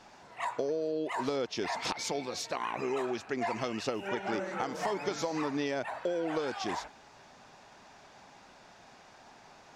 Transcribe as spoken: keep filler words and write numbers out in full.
All lurchers. Hustle the star, who always brings them home so quickly. And focus on the near. All lurchers.